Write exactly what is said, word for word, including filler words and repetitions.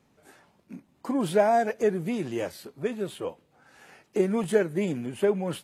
cruzar ervilhas, veja só. E no jardim, usamos